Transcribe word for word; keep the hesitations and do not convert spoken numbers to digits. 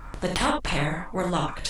The top pair were locked.